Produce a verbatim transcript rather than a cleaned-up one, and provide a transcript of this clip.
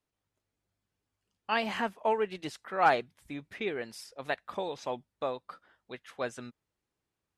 I have already described the appearance of that colossal bulk which was a